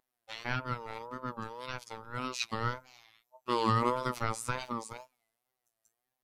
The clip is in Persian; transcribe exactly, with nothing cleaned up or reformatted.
میرفتم روی اشگاه به یارم دوازده روزه